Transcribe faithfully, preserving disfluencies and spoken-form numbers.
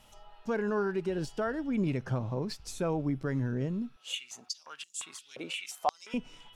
But in order to get us started, we need a co-host, so we bring her in. She's intelligent, she's witty, she's funny,